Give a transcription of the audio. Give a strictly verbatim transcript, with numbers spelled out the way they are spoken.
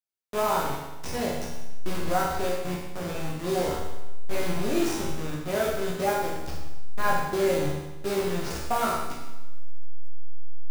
Try, tent, is wrapped up in an door. And recently, their endeavors have been in response